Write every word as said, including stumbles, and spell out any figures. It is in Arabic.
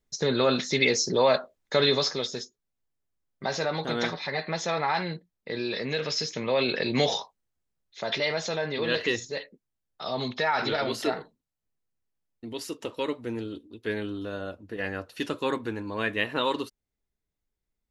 سيستم اللي هو السي في اس، اللي هو كارديو فاسكولار سيستم. مثلا ممكن تاخد تمام. حاجات مثلا عن النيرفس سيستم اللي هو المخ، فتلاقي مثلا يقول لك اوكي. ازاي. اه ممتعه، دي لا بقى بص، ممتعه. بص التقارب بين ال... بين ال... يعني في تقارب بين المواد، يعني احنا برضه